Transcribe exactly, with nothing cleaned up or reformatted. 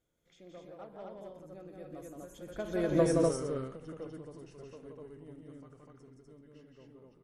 księgowy albo zatrudniony w jednostce, czy w każdej jednostce.